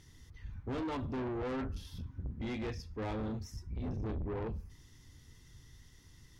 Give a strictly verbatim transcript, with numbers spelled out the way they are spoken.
One of the world's biggest problems is the growth